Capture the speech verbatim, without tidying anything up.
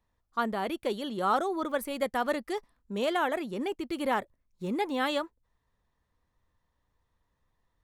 அந்த அறிக்கையில் யாரோ ஒருவர் செய்த தவறுக்கு மேலாளர் என்னைத் திட்டுகிறார். என்ன நியாயம்?